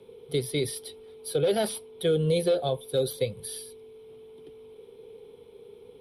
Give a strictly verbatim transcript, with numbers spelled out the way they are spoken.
desist. So let us do neither of those things.